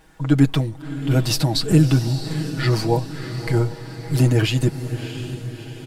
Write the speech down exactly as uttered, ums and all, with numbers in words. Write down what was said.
de béton de la distance L demi, je vois que l'énergie des